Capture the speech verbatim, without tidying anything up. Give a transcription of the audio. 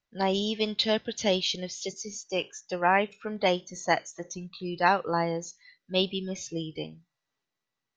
naive interpretation of statistics derived from data sets that include outliers may be misleading.